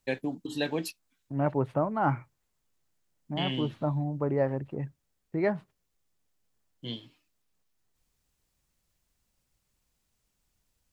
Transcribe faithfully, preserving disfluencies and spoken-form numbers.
क्या तू पूछ ले कुछ। मैं पूछता हूँ ना। मैं हम्म। पूछता हूँ बढ़िया करके, ठीक है। हम्म।